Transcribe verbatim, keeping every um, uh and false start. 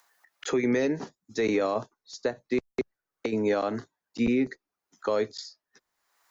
Twymyn, deio, stepdir, eingion, dug, goets.